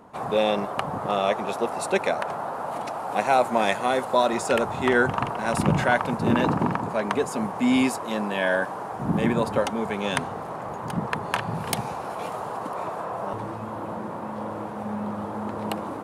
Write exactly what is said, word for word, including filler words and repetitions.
then uh, I can just lift the stick out. I have my hive body set up here. I have some attractant in it. If I can get some bees in there, maybe they'll start moving in.